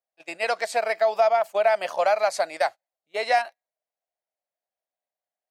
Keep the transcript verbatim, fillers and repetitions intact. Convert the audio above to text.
el dinero que se recaudaba fuera a mejorar la sanidad. Y ella